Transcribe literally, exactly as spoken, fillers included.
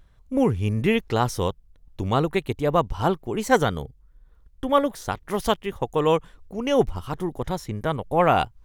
মোৰ হিন্দীৰ ক্লাছত তোমালোকে কেতিয়াবা ভাল কৰিছা জানো? তোমালোক ছাত্ৰ-ছাত্ৰীসকলৰ কোনেও ভাষাটোৰ কথা চিন্তা নকৰা (শিক্ষক)